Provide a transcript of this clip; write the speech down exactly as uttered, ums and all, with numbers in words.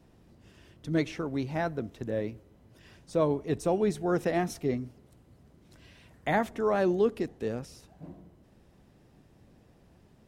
to make sure we had them today. So it's always worth asking, after I look at this,